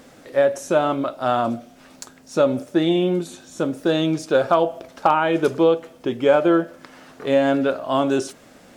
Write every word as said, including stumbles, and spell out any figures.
at some um, some themes, some things to help tie the book together. And on this